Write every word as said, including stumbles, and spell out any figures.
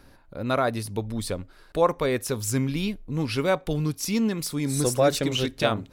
на радість бабусям, порпається в землі, ну, живе повноцінним своїм мисливським життям. життям.